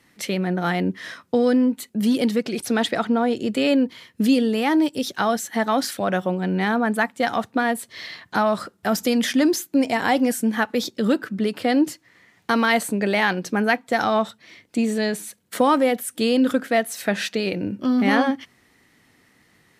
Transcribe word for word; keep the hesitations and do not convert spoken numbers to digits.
Themen rein? Und wie entwickle ich zum Beispiel auch neue Ideen? Wie lerne ich aus Herausforderungen? Ja, man sagt ja oftmals, auch aus den schlimmsten Ereignissen habe ich rückblickend am meisten gelernt. Man sagt ja auch, dieses Vorwärts gehen, rückwärts verstehen. Mhm. Ja?